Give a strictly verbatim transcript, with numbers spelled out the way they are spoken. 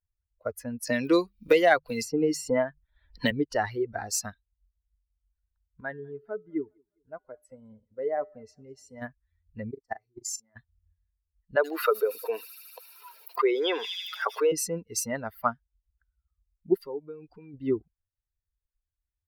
Kɔtentendo bɛyɛ akwansini esia na mita ha ebaasa. Ma ne nifa bio na kɔten bɛyɛ akwansini esia na mita ha esia. Na bufa benkum. Kɔ enyim akwansini esia na fa. Bufa wo benkum bio.